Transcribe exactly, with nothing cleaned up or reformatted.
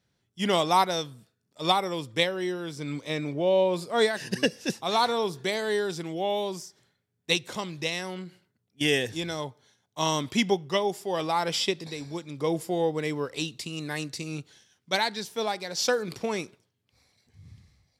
you know, a lot of a lot of those barriers and, and walls. Oh yeah, a lot of those barriers and walls, they come down. Yeah, you know, um, people go for a lot of shit that they wouldn't go for when they were eighteen, nineteen. But I just feel like at a certain point,